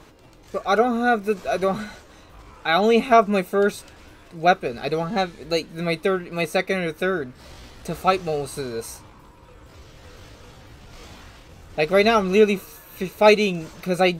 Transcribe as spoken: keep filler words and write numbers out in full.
But I don't have the... I don't... I only have my first weapon. I don't have, like, my third... My second or third to fight most of this. Like, right now, I'm literally f fighting because I